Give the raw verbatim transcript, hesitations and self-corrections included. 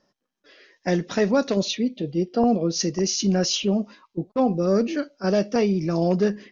Elle prévoit ensuite d'étendre ses destinations au Cambodge, à la Thaïlande